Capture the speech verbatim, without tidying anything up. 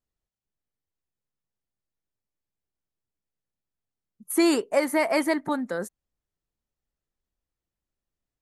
Sí, ese es el punto.